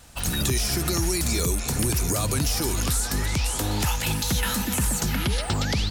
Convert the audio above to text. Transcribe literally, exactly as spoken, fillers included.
to Sugar Radio with Robin Schulz. Robin Schulz.